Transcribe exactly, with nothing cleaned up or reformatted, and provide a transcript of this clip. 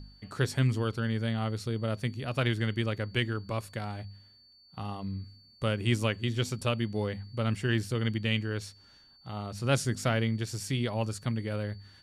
Chris Hemsworth or anything, obviously, but I think he, I thought he was going to be like a bigger buff guy. Um, but he's like he's just a tubby boy, but I'm sure he's still going to be dangerous. Uh, so that's exciting just to see all this come together.